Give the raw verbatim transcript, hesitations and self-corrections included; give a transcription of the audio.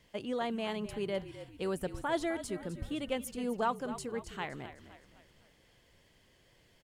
Eli Manning tweeted, "It was a pleasure to compete against you. Welcome to retirement."